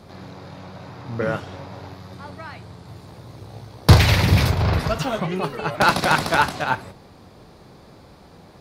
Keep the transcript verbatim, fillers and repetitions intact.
Bruh. Alright. That's how I